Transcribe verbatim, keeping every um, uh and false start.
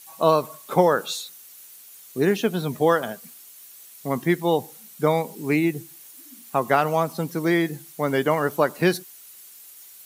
of course. Leadership is important. When people don't lead how God wants them to lead, when they don't reflect His